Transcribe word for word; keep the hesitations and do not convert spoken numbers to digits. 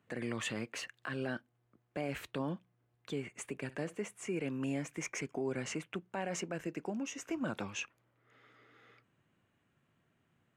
τρελό σεξ, αλλά πέφτω και στην κατάσταση της ηρεμίας, της ξεκούρασης, του παρασυμπαθητικού μου συστήματος.